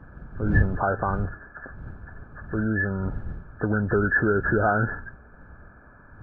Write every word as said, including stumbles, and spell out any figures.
We're using Python. We're using the Win thirty-two A P I.